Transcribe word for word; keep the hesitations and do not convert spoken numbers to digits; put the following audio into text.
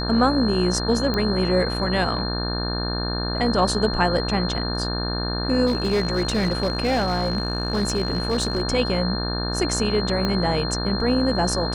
Among these was the ringleader Fourneau, and also the pilot Trenchant, who, eager to return to Fort Caroline, whence he had been forcibly taken, succeeded during the night in bringing the vessel